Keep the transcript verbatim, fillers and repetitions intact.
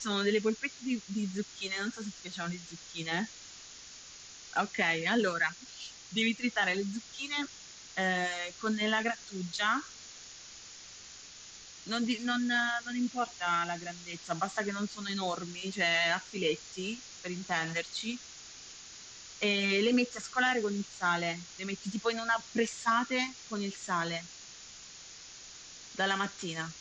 sono delle polpette di, di zucchine, non so se ti piacciono le zucchine. Ok, allora, devi tritare le zucchine eh, con la grattugia, non, di- non, eh, non importa la grandezza, basta che non sono enormi, cioè a filetti, per intenderci, e le metti a scolare con il sale, le metti tipo in una pressate con il sale, dalla mattina.